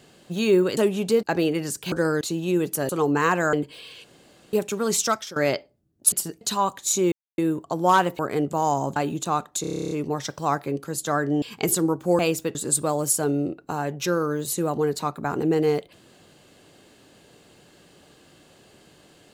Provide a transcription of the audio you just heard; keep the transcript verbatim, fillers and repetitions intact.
you. So you did, I mean, it is counter to you. It's a personal matter, and you have to really structure it to talk to a lot of people involved. Uh, you talked to Marcia Clark and Chris Darden and some reporters, but as well as some uh, jurors who I want to talk about in a minute.